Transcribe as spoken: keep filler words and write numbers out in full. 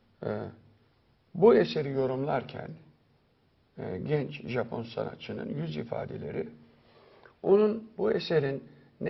E, bu eseri yorumlarken e, genç Japon sanatçının yüz ifadeleri onun bu eserin ne